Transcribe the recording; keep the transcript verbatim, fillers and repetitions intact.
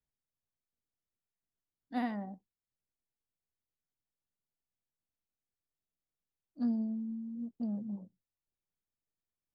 อ่าอืมอืมอืม